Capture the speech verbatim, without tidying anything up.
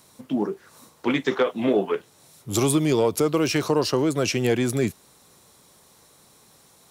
культури, політика мови. Зрозуміло. Це, до речі, хороше визначення різниць.